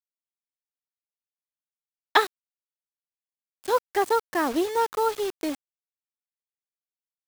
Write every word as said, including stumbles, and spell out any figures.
あ、そっかそっか、ウィンナーコーヒーって